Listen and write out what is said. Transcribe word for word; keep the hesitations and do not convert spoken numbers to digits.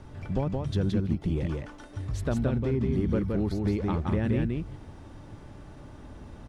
ਬਹੁਤ ਜਲਦੀ ਕੀਤੀ ਹੈ। ਸਤੰਬਰ ਦੇ ਲੇਬਰ ਫੋਰਸ ਦੇ ਆંકੜਿਆਂ ਨੇ